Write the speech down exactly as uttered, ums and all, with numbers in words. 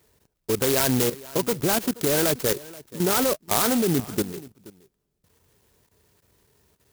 ఉదయాన్నే ఒక గ్లాసు కేరళ చాయ్ నాలో ఆనందం నింపుతుంది.